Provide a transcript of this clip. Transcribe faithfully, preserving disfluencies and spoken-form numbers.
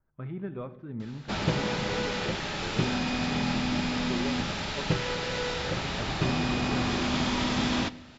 Og hele loftet i mellemgangen